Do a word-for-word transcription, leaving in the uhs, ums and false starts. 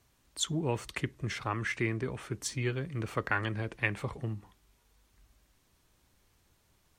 Zu oft kippten schrammstehende Offiziere in der Vergangenheit einfach um.